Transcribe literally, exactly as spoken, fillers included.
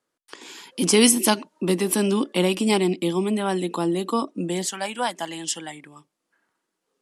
Etxebizitzak betetzen du eraikinaren hego-mendebaldeko aldeko behe solairua eta lehen solairua.